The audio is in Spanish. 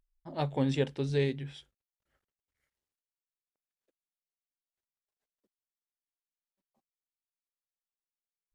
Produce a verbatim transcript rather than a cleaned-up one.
a conciertos de ellos.